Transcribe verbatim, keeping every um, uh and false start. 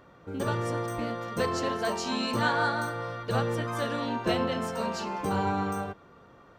dvacet pět večer začíná, dvacet sedm pendent skončit má.